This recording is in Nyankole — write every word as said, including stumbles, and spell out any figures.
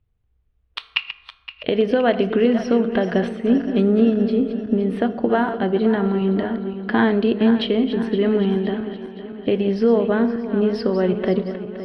Erizooba digurizi z'obutagasi enyingi niziza kuba abiri na mwenda kandi enkye zibe mwenda. Erizooba n'izooba ritari